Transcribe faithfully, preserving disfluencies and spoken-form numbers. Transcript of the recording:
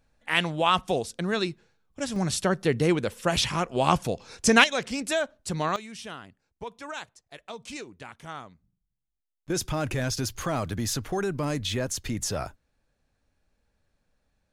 and waffles. And really, who doesn't want to start their day with a fresh, hot waffle? Tonight, La Quinta, tomorrow you shine. Book direct at L Q dot com. This podcast is proud to be supported by Jets Pizza.